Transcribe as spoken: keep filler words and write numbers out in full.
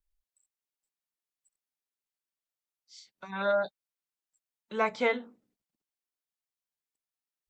Euh, laquelle?